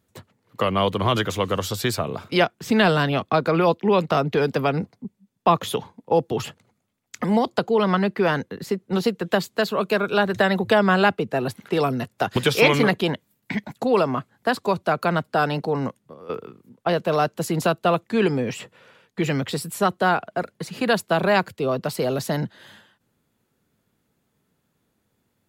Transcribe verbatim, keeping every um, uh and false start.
joka on auton hansikaslokerossa sisällä. Ja sinällään jo aika luontaan työntävän paksu opus. Mutta kuulemma nykyään, sit, no sitten tässä, tässä oikein lähdetään niin kuin käymään läpi tällaista tilannetta. Ensinnäkin on... kuulemma, tässä kohtaa kannattaa niin kuin ajatella, että siinä saattaa olla kylmyys kysymyksessä. Että se saattaa hidastaa reaktioita siellä sen